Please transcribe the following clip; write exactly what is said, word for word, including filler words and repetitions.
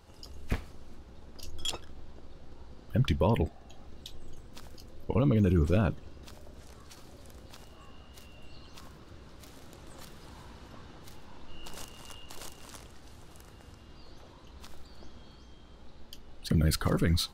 Empty bottle. What am I going to do with that? Some nice carvings.